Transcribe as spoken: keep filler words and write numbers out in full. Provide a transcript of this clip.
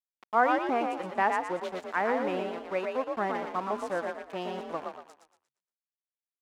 Artie thanks and best wishes. I remain a grateful friend and humble servant, Jane Williams.